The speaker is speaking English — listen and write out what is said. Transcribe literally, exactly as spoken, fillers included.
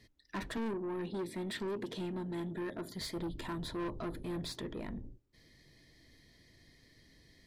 After the war, he eventually became a member of the City Council of Amsterdam.